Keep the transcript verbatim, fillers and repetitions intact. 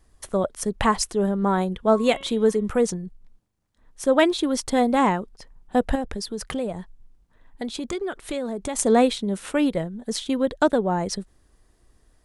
thoughts had passed through her mind while yet she was in prison. So when she was turned out, her purpose was clear, and she did not feel her desolation of freedom as she would otherwise have.